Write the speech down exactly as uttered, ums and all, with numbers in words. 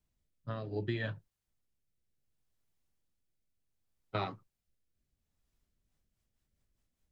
हाँ वो भी है। हाँ